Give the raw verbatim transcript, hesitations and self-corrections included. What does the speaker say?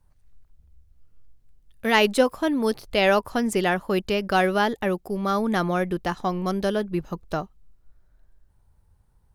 ৰাজ্যখন মুঠ তেৰখন জিলাৰ সৈতে গড়ৱাল আৰু কুমাঊঁ নামৰ দুটা সংমণ্ডলত বিভক্ত।